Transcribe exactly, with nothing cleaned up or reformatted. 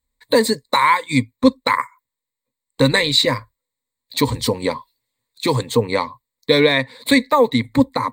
但是打与不打的那一下就很重要，就很重要，对不对？所以到底不打